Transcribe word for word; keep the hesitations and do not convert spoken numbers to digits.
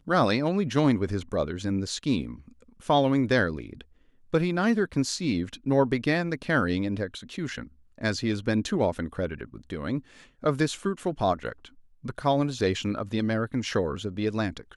Raleigh only joined with his brothers in the scheme, following their lead, but he neither conceived nor began the carrying into execution, as he has been too often credited with doing, of this fruitful project, the colonization of the American shores of the Atlantic.